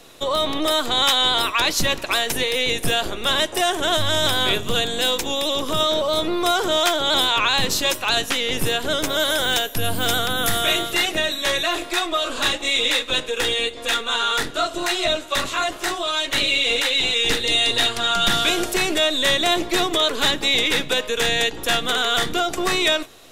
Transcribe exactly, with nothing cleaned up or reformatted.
أمها عاشت عزيزة ما تهان، بظل أبوها وأمها عاشت عزيزة ما تهان. بنتنا الليلة قمر هدي بدر التمام، تضوي الفرحة ثواني ليلها. بنتنا الليلة قمر هدي بدر التمام، تضوي الفرحة